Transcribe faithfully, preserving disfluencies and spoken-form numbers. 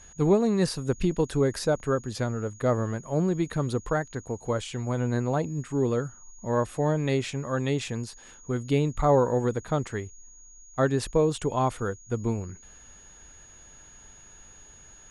The willingness of the people to accept representative government only becomes a practical question when an enlightened ruler, or a foreign nation or nations who have gained power over the country, are disposed to offer it the boon.